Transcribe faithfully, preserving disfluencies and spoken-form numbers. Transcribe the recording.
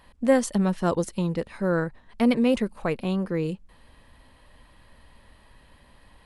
This, Emma felt, was aimed at her, and it made her quite angry.